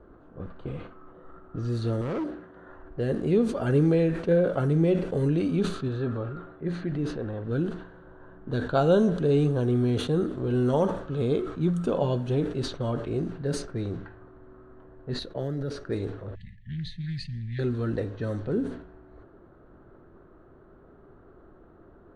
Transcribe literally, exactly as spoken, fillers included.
Okay, this is general. Then if animate uh, animate only if visible, if it is enabled, the current playing animation will not play if the object is not in the screen. It's on the screen. Okay, I'm showing some real world example.